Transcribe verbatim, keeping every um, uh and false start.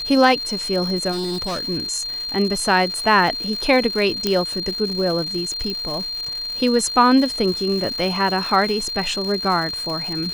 He liked to feel his own importance, and besides that, he cared a great deal for the goodwill of these people. He was fond of thinking that they had a hearty special regard for him.